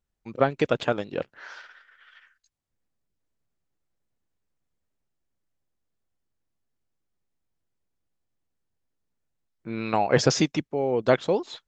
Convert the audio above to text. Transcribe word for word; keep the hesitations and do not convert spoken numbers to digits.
Un Ranked a Challenger. No, ¿es así tipo Dark Souls?